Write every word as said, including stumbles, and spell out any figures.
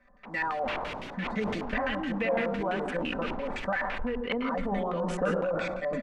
Now, to take advantage of the purple track, within the pool on the